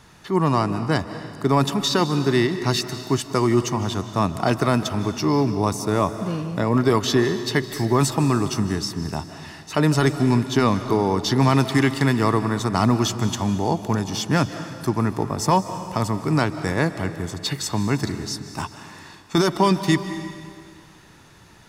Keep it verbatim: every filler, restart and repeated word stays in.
픽으로 나왔는데 그동안 청취자분들이 다시 듣고 싶다고 요청하셨던 알뜰한 정보 쭉 모았어요. 네. 네, 오늘도 역시 책 두 권 선물로 준비했습니다. 살림살이 궁금증 또 지금 하는 뒤를 캐는 여러분에서 나누고 싶은 정보 보내주시면 두 분을 뽑아서 방송 끝날 때 발표해서 책 선물 드리겠습니다. 휴대폰 뒷